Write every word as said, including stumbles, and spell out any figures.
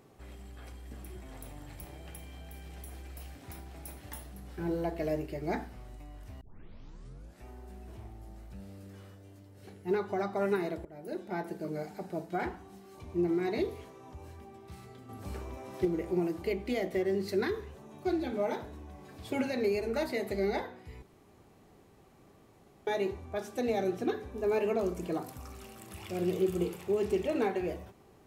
நல்லா கிளறிக்கங்க. ஏன்னா கொல கொலன்னு ஆயிடக்கூடாது, பார்த்துக்கோங்க. அப்பப்போ இந்த மாதிரி இப்படி உங்களுக்கு கெட்டியாக தெரிஞ்சுச்சுன்னா கொஞ்சம் போல் சுடுதண்ணி இருந்தால் சேர்த்துக்கோங்க. மாதிரி பச்சை தண்ணி இருந்துச்சுன்னா இந்த மாதிரி கூட ஊற்றிக்கலாம். பாருங்கள், இப்படி ஊற்றிட்டு நடுவே